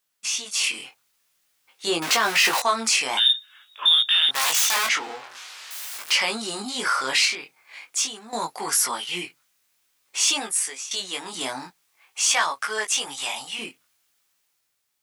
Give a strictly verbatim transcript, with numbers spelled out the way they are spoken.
西曲，引仗是荒犬，拿虾竹。沉吟亦何事？既莫顾所欲。幸此夕盈盈，笑歌尽言喻。